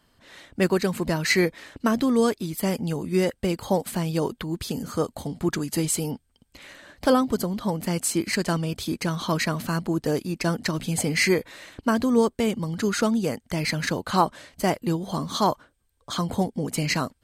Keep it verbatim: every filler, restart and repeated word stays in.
美国政府表示，马杜罗已在纽约被控犯有毒品和恐怖主义罪行。特朗普总统在其社交媒体账号上发布的一张照片显示，马杜罗被蒙住双眼，戴上手铐，在硫磺号航空母舰上。